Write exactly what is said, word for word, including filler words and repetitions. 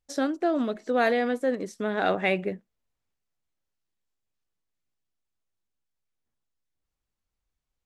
شنطة ومكتوب عليها مثلا اسمها او حاجة.